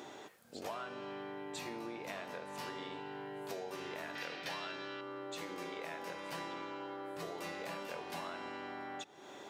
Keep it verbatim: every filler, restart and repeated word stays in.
One, two, we and a three, four, we and a one, two, we and a three, four, we and a one.